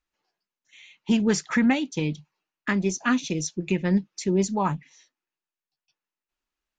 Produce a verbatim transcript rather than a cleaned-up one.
He was cremated and his ashes were given to his wife.